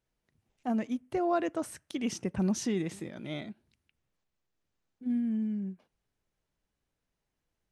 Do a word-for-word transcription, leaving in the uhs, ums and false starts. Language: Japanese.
あの、行って終わるとすっきりして楽しいですよね。うん。